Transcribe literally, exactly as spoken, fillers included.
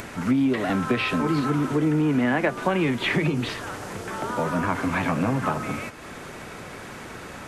real ambitions. What do you, what do you, what do you mean, man? I got plenty of dreams. Well, then how come I don't know about them?